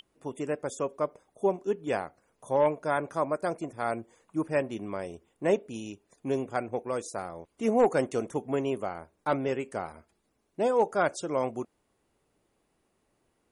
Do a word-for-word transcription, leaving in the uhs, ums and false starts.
ผู้ที่ได้ประสบกับความอึดอยากของการเข้ามาตั้งถิ่นฐานอยู่แผ่นดินใหม่ในปีหนึ่งพันหกร้อยยี่สิบที่ฮู้กันจนทุกมื้อนี้ว่าอเมริกาในโอกาสฉลองบุตร